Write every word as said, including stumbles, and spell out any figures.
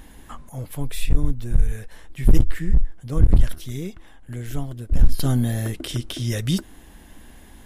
En fonction de, du vécu dans le quartier, le genre de personnes qui, qui y habitent.